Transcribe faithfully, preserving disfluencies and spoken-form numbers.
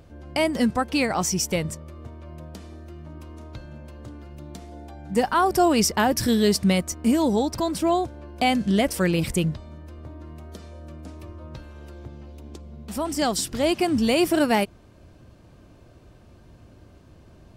en een parkeerassistent. De auto is uitgerust met Hill Hold Control en L E D-verlichting. Vanzelfsprekend leveren wij